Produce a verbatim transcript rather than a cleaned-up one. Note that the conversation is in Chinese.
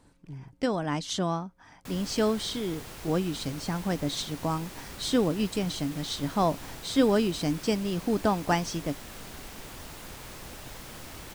对我来说，灵修是我与神相会的时光，是我遇见神的时候，是我与神建立互动关系的